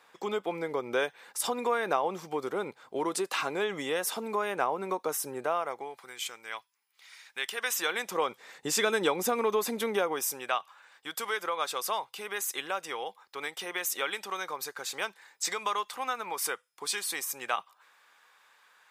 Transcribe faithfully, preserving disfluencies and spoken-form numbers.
꾼을 뽑는 건데 선거에 나온 후보들은 오로지 당을 위해 선거에 나오는 것 같습니다. 라고 보내주셨네요. 네, 케이비에스 열린 토론, 이 시간은 영상으로도 생중계하고 있습니다. 유튜브에 들어가셔서 케이비에스 일 라디오 또는 케이비에스 열린 토론을 검색하시면 지금 바로 토론하는 모습 보실 수 있습니다.